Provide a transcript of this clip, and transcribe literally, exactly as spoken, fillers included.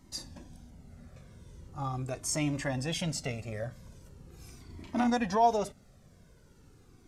um, that same transition state here. And I'm going to draw those